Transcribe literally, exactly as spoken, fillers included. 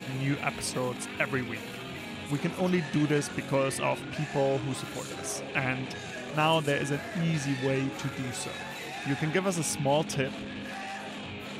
new episodes every week. We can only do this because of people who support us. And now there is an easy way to do so. You can give us a small tip